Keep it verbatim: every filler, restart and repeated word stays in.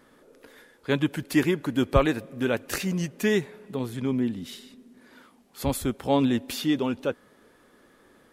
Rien de plus terrible que de parler de la Trinité dans une homélie, sans se prendre les pieds dans le tas.